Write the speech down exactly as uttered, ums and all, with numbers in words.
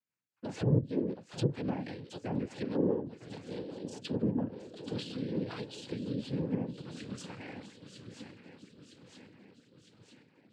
そうちょっと前から言ってたんですけど、ちょっと今少し入ってきてるんですよね。